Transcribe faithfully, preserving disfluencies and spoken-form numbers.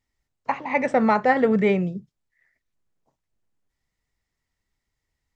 احلى حاجه سمعتها لوداني.